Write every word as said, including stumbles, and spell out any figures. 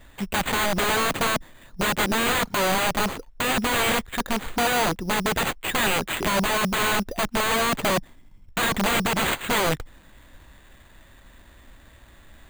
that translated with the miracle of over-electrical fluid will be destroyed and will burn at the water. It will be destroyed.